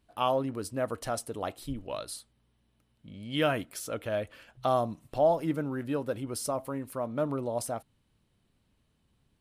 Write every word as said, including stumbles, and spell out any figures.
Ollie was never tested like he was. Yikes. Okay. Um, Paul even revealed that he was suffering from memory loss after